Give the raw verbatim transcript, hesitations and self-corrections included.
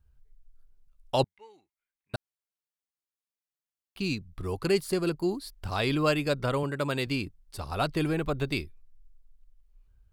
అబ్బో! కి బ్రోకరేజ్ సేవలకు స్థాయిల వారీగా ధర ఉండటం అనేది చాలా తెలివైన పద్ధతి.